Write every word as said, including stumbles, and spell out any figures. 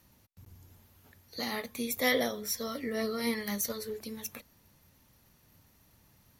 La artista la usó luego en las dos últimas presentaciones.